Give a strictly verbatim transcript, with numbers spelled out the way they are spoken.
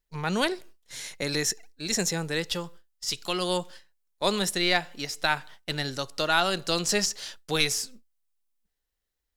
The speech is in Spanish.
Manuel. Él es licenciado en Derecho, psicólogo con maestría y está en el doctorado. Entonces, pues,